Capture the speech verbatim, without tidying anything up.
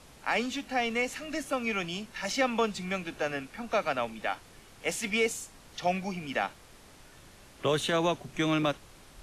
아인슈타인의 상대성 이론이 다시 한번 증명됐다는 평가가 나옵니다. 에스비에스 정구희입니다. 러시아와 국경을 맞